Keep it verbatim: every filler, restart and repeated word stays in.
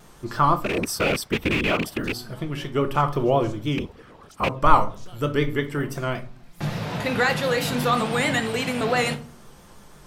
confidence, uh, speaking of youngsters, I think we should go talk to Wally McGee about the big victory tonight. Congratulations on the win and leading the way.